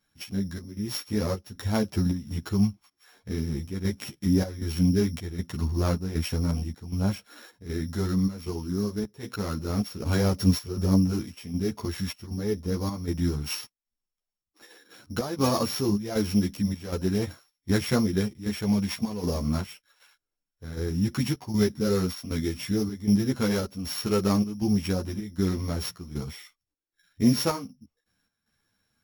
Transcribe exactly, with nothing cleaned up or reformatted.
içine gömülüyüz ki artık her türlü yıkım, e, gerek yeryüzünde gerek ruhlarda yaşanan yıkımlar e, görünmez oluyor ve tekrardan hayatın sıradanlığı içinde koşuşturmaya devam ediyoruz. Galiba asıl yeryüzündeki mücadele yaşam ile yaşama düşman olanlar, e, yıkıcı kuvvetler arasında geçiyor ve gündelik hayatın sıradanlığı bu mücadeleyi görünmez kılıyor. İnsan